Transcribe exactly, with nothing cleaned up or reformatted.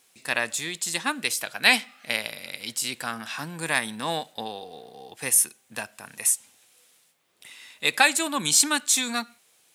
からじゅういちじはんでしたかね、えー、いちじかんはんぐらいのフェスだったんです。会場の三島中学